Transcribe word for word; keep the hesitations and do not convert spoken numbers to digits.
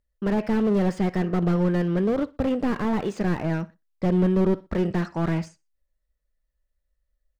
Mereka menyelesaikan pembangunan menurut perintah Allah Israel dan menurut perintah Kores.